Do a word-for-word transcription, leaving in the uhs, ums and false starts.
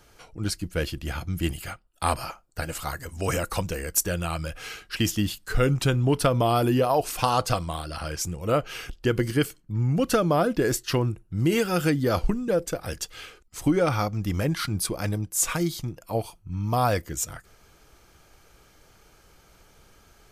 und es gibt welche, die haben weniger. Aber deine Frage, woher kommt da jetzt der Name? Schließlich könnten Muttermale ja auch Vatermale heißen, oder? Der Begriff Muttermal, der ist schon mehrere Jahrhunderte alt. Früher haben die Menschen zu einem Zeichen auch Mal gesagt.